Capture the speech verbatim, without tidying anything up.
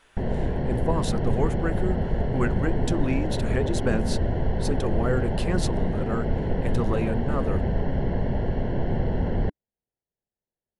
And Fawcett, the horsebreaker, who had written to Leeds to hedge his bets, sent a wire to cancel the letter and to lay another